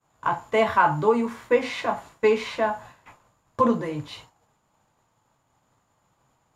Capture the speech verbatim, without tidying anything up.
aterrador e o fecha-fecha prudente.